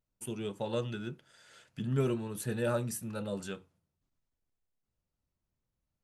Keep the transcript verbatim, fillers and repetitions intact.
soruyor falan dedin. Bilmiyorum onu seneye hangisinden alacağım.